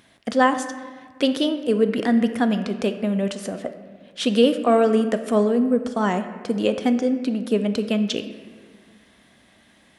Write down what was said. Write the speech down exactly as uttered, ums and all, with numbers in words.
At last, thinking it would be unbecoming to take no notice of it, she gave orally the following reply to the attendant to be given to Genji.